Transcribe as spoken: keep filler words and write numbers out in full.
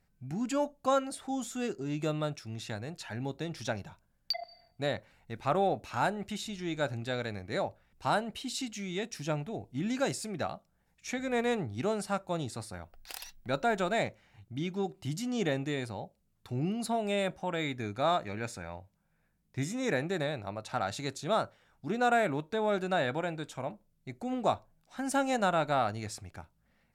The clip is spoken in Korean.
무조건 소수의 의견만 중시하는 잘못된 주장이다. 네, 바로 반피씨주의가 등장을 했는데요. 반피씨주의의 주장도 일리가 있습니다. 최근에는 이런 사건이 있었어요. 몇 달 전에 미국 디즈니랜드에서 동성애 퍼레이드가 열렸어요. 디즈니랜드는 아마 잘 아시겠지만 우리나라의 롯데월드나 에버랜드처럼 이 꿈과 환상의 나라가 아니겠습니까?